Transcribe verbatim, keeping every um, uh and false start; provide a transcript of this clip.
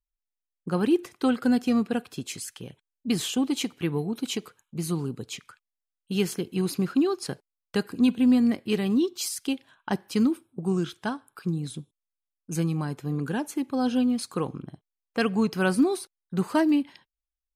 Говорит только на темы практические, без шуточек, прибауточек, без улыбочек. Если и усмехнется, так непременно иронически, оттянув углы рта к низу. Занимает в эмиграции положение скромное. Торгует в разнос духами